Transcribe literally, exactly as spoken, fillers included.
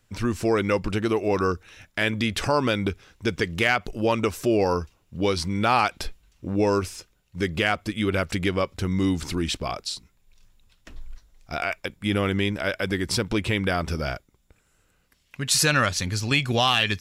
through four in no particular order, and determined that the gap one to four was not worth the gap that you would have to give up to move three spots. I, you know what I mean? I, I think it simply came down to that. Which is interesting because league-wide,